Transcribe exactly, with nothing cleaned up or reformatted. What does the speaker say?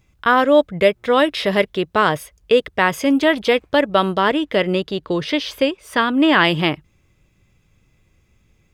आरोप डेट्रॉइट शहर के पास एक पैसेंजर जेट पर बमबारी करने की कोशिश से सामने आए हैं।